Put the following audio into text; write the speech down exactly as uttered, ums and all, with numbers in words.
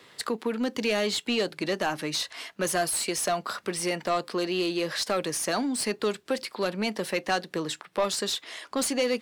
por materiais biodegradáveis, mas a associação que representa a hotelaria e a restauração, um setor particularmente afetado pelas propostas, considera